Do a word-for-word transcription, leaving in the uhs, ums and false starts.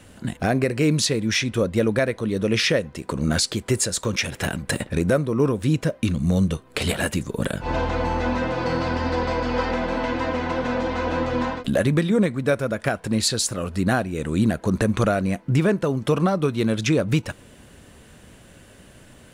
Hunger Games è riuscito a dialogare con gli adolescenti con una schiettezza sconcertante, ridando loro vita in un mondo che gliela divora. La ribellione guidata da Katniss, straordinaria eroina contemporanea, diventa un tornado di energia vitale.